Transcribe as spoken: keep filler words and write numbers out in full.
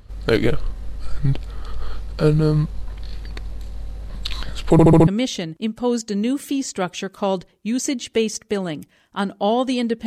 There we go. And, and um, Commission imposed a new fee structure called usage-based billing on all the independent